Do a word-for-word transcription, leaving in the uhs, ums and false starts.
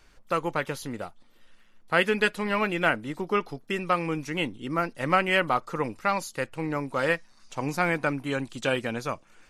없다고 밝혔습니다. 바이든 대통령은 이날 미국을 국빈 방문 중인 에마뉘엘 마크롱 프랑스 대통령과의 정상회담 뒤 연 기자회견에서